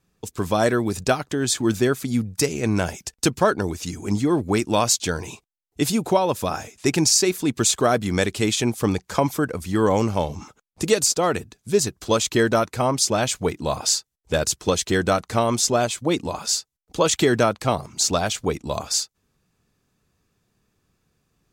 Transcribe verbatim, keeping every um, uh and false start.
of provider with doctors who are there for you day and night to partner with you in your weight loss journey. If you qualify, they can safely prescribe you medication from the comfort of your own home. To get started, visit plushcare.com slash weight loss. That's plushcare.com slash weight loss. plushcare.com slash weight loss.